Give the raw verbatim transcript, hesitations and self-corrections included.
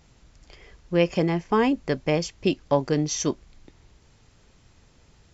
Where Can I Find The Best Pig Organ Soup